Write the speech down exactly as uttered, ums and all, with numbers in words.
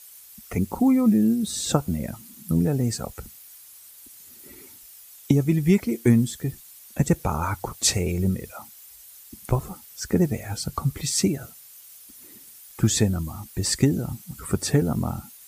Den kunne jo lyde sådan her. Nu vil jeg læse op. Jeg ville virkelig ønske, at jeg bare kunne tale med dig. Hvorfor skal det være så kompliceret? Du sender mig beskeder, og du fortæller mig,